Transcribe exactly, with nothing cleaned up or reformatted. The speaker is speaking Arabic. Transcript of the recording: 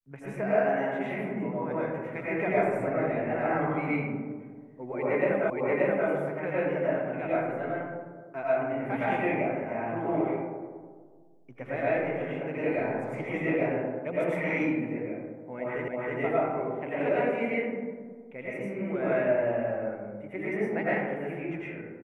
بس انت انا شايف ان هو انت محتاج ترجع في الزمن، يعني انا اعمل ايه؟ هو ان انت هو ان انت بقى الفكره ده ان انت لما ترجع في الزمن، آه، ما ينفعش ترجع، انت هتروح. انت فاهم؟ انت مش هترجع، مستحيل ترجع، ده مستحيل ترجع. هو انت انت ينفع تروح. خلي بالك في فيلم كان اسمه، آه، في فيلم اسمه باك تو ذا فيوتشر.